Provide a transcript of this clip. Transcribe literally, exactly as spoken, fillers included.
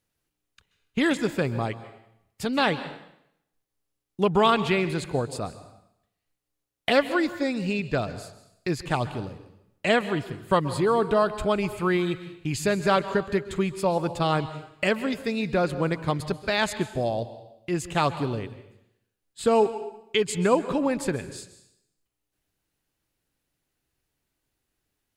Here's the thing, Mike. Tonight, LeBron James is courtside. Everything he does is calculated. Everything. From Zero Dark twenty-three, he sends out cryptic tweets all the time. Everything he does when it comes to basketball is calculated. So it's no coincidence